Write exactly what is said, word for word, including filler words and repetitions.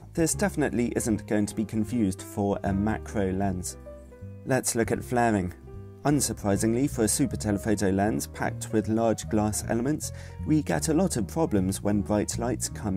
This definitely isn't going to be confused for a macro lens. Let's look at flaring. Unsurprisingly, for a super telephoto lens packed with large glass elements, we get a lot of problems when bright lights come